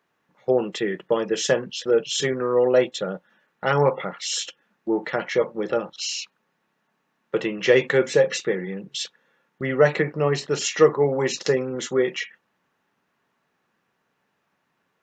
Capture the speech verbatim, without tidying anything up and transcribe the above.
haunted by the sense that sooner or later our past will catch up with us. But in Jacob's experience, we recognise the struggle with things which